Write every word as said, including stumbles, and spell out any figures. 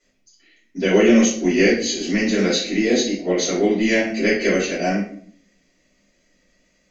Degollen els pollets, es mengen les cries i qualsevol dia crec que baixaran.